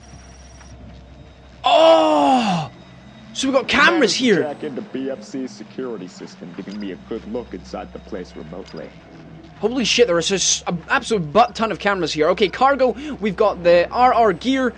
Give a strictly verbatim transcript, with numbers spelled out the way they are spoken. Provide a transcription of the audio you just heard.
Oh! So we've got cameras here. Jack into B F C's security system, giving me a good look inside the place remotely. Holy shit, there is an absolute butt ton of cameras here. Okay, cargo, we've got the R R gear,